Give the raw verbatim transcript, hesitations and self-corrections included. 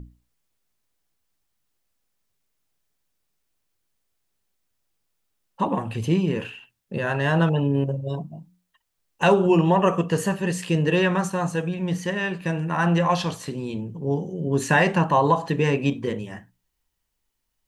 طبعا كتير. يعني انا من اول مره كنت اسافر اسكندريه مثلا على سبيل المثال كان عندي عشر سنين، و- وساعتها تعلقت بيها جدا يعني.